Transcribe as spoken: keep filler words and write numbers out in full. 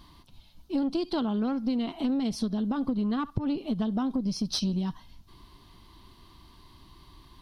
È un titolo all'ordine emesso dal Banco di Napoli e dal Banco di Sicilia.